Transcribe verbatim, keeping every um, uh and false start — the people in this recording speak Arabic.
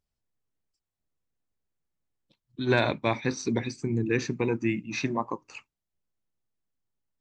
لا، بحس بحس ان العيش البلدي يشيل معاك اكتر.